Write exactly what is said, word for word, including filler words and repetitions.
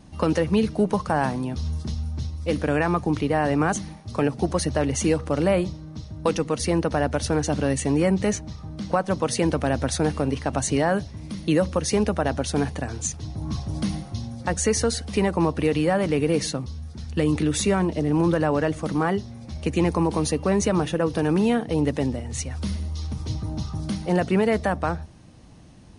con tres mil cupos cada año. El programa cumplirá además con los cupos establecidos por ley: ocho por ciento para personas afrodescendientes, cuatro por ciento para personas con discapacidad y dos por ciento para personas trans. Accesos tiene como prioridad el egreso, la inclusión en el mundo laboral formal, que tiene como consecuencia mayor autonomía e independencia. En la primera etapa,